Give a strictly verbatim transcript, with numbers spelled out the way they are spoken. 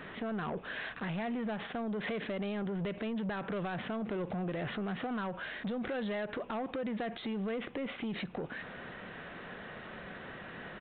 Nacional. A realização dos referendos depende da aprovação pelo Congresso Nacional de um projeto autorizativo específico.